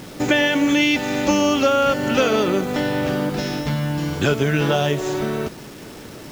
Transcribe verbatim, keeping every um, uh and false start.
Family full of love, another life